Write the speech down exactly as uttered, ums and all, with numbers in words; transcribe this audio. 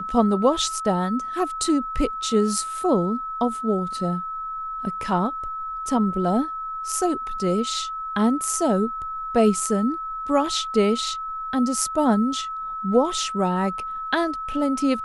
Upon the washstand have two pitchers full of water, a cup, tumbler, soap dish and soap, basin, brush dish and a sponge, wash rag and plenty of